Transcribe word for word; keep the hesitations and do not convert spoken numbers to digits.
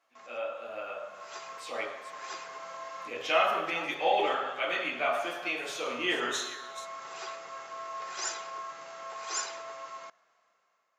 uh, uh, sorry, yeah, Jonathan being the older, by maybe about fifteen or so years,